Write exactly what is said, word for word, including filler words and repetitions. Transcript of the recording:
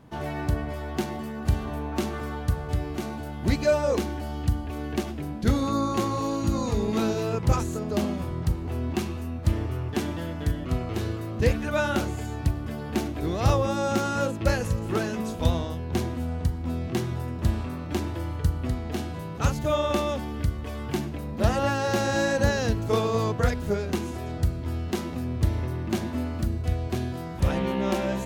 We go to a bus stop. Take the bus to our best friend's farm. Ask for night and for breakfast.